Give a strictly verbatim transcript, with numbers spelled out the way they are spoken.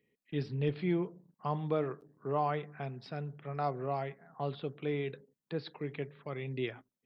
His nephew Ambar Roy and son Pranav Roy also played Test cricket for India.